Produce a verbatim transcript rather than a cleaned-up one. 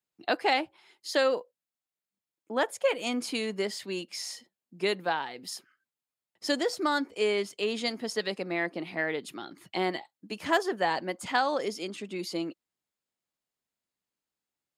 Okay. So let's get into this week's good vibes. So this month is Asian Pacific American Heritage Month. And because of that, Mattel is introducing